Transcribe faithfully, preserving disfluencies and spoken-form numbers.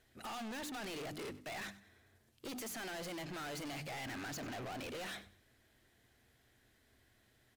On myös vaniljatyyppejä. Itse sanoisin, että mä olisin ehkä enemmän semmoinen vanilja.